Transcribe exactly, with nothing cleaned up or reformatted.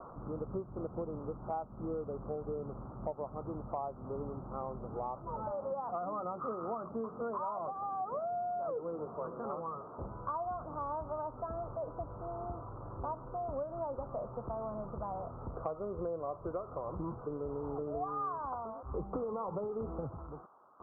I mean, the proof's in the pudding. This past year, they pulled in over one hundred five million pounds of lobster. All right, hold on. I'm three. One, two, three. Oh. Guys, waiting for it. I don't have a restaurant that ships me lobster. Where do I get this if I wanted to buy it? cousins maine lobster dot com. Wow. It's T M L, baby.